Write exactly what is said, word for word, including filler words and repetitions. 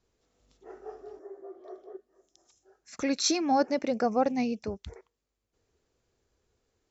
включи модный приговор на ютуб